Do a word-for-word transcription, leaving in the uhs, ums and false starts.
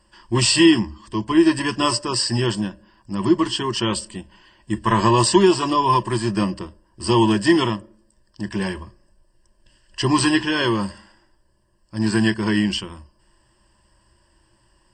Усім, хто прийде дев'ятнадцятого снежня на виборчі участки і проголосує за нового президента, за Володимира Некляєва. Чому за Некляєва, а не за некого іншого?